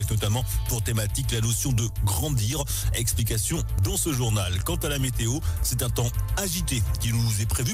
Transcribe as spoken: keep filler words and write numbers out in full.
notamment pour thématique la notion de grandir. Explication dans ce journal. Quant à la météo, c'est un temps agité qui nous est prévu